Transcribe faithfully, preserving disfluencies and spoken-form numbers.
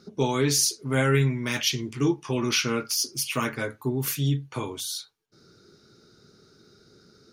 Boys wearing matching blue polo shirts strike a goofy pose.